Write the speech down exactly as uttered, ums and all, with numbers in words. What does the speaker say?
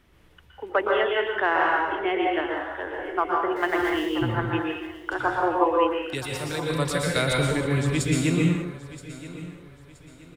companyies que inèdites, que nosaltres tenim aquí en els àmbits que s'han pogut gaudir. I especialment la importància que cadascun d'aquests municipis tinguin